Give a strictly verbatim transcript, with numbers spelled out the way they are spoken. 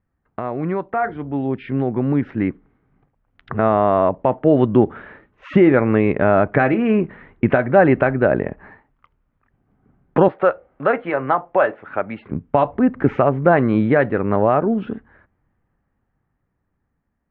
А, у него также было очень много мыслей а, по поводу Северной а, Кореи и так далее, и так далее. Просто давайте я на пальцах объясню. Попытка создания ядерного оружия